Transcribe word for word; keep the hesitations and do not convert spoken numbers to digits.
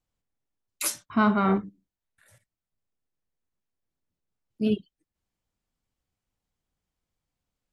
हाँ हाँ। ठीक।